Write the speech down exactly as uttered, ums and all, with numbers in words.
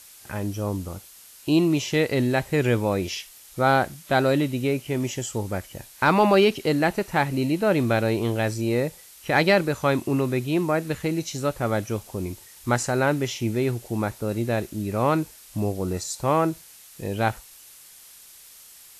انجام داد. این میشه علت رواییش و دلایل دیگه که میشه صحبت کرد. اما ما یک علت تحلیلی داریم برای این قضیه که اگر بخوایم اونو بگیم باید به خیلی چیزا توجه کنیم. مثلا به شیوه حکومتداری در ایران، مغولستان، رفت